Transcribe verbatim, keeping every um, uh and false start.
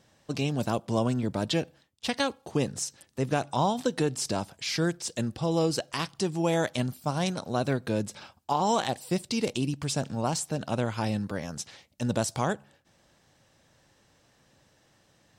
A game without blowing your budget? Check out Quince. They've got all the good stuff, shirts and polos, activewear, and fine leather goods, all at fifty to eighty percent less than other high-end brands. And the best part?